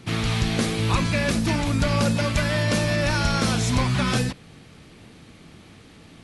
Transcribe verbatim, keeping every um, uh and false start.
Aunque tú no lo veas, moja